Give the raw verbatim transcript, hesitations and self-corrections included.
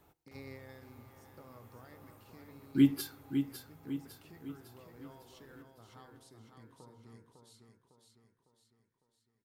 and uh, Brian McKinney. huit, huit, huit, huit. Well, they all shared the house in, in Coral Gables.